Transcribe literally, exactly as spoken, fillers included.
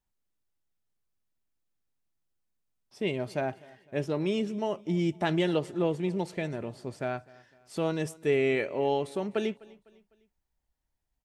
Sí, o sea, es lo mismo y también los, los mismos géneros, o sea, son este, o son películas